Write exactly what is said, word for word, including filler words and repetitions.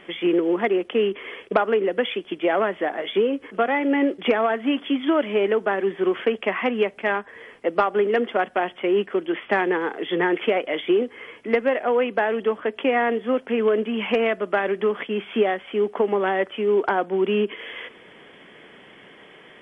ژین و هەریەکەی با بڵێن لە بەشێکی جیاوازە ئەژێ بەڕای من جیاوازیەکی زۆر هەیە لەو بار و زروفەی کە هەریەکە با بڵین لەم چوار پارچەیی کوردستانە ژنانتیای ئەژین لەبەر ئەوەی بارودۆخەکەیان زۆر پەیوەندی هەیە بە بارودۆخی سیاسی و کۆمەڵایەتی و ئابووری